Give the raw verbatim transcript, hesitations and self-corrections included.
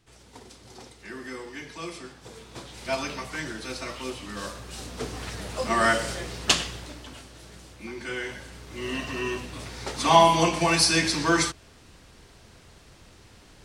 Here we go. We're getting closer. Gotta lick my fingers. That's how close we are. All right. Okay. Mm-hmm. Psalm one twenty-six and verse